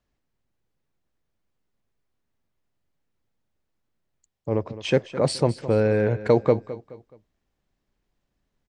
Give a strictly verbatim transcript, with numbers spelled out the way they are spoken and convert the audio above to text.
ولا كنت شاك اصلا في كوكب.